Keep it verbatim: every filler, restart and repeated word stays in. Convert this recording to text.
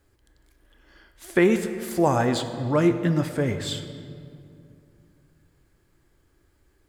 Faith flies right in the face.